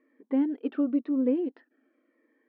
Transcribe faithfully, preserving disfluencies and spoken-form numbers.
then it will be too late.